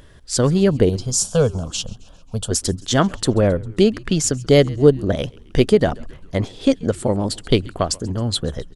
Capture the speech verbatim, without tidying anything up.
So he obeyed his third notion, which was to jump to where a big piece of dead wood lay, pick it up, and hit the foremost pig across the nose with it.